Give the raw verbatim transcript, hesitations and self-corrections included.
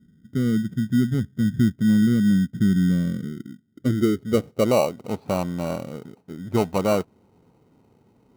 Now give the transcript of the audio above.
Så du kan bygga bort den typen av ledning till uh, under bästa lag och sen uh, jobba där